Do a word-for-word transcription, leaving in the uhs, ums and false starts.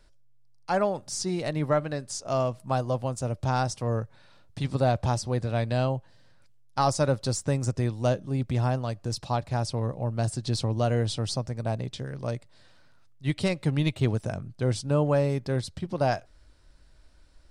I don't see any remnants of my loved ones that have passed or people that have passed away that I know, outside of just things that they let leave behind, like this podcast or or messages or letters or something of that nature. Like, you can't communicate with them. There's no way. There's people that